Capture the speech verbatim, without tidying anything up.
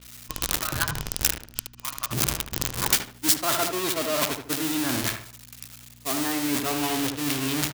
Salah satu saudara beriman. Soalnya ini kalau mau musim dingin,